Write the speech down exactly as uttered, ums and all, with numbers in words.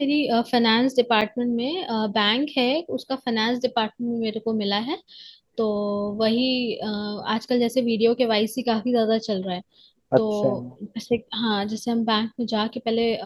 मेरी finance department में bank है, उसका फाइनेंस डिपार्टमेंट में मेरे को मिला है। तो वही अ, आजकल जैसे वीडियो केवाईसी काफी ज्यादा चल रहा है। अच्छा। तो जैसे हाँ, जैसे हम बैंक में जाके पहले